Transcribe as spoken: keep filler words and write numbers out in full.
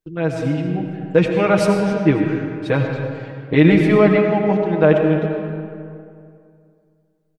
do nazismo, da exploração dos judeus, certo? Ele viu ali uma oportunidade muito